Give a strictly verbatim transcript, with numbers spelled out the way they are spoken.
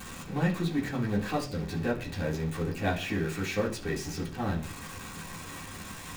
Mike was becoming accustomed to deputizing for the cashier for short spaces of time.